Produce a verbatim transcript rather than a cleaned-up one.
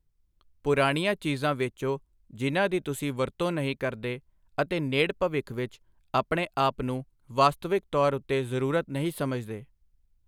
ਪੁਰਾਣੀਆਂ ਚੀਜ਼ਾਂ ਵੇਚੋ ਜਿਨ੍ਹਾਂ ਦੀ ਤੁਸੀਂ ਵਰਤੋਂ ਨਹੀਂ ਕਰਦੇ ਅਤੇ ਨੇੜ ਭਵਿੱਖ ਵਿੱਚ ਆਪਣੇ ਆਪ ਨੂੰ ਵਾਸਤਵਿਕ ਤੌਰ ਉੱਤੇ ਜ਼ਰੂਰਤ ਨਹੀਂ ਸਮਝਦੇ।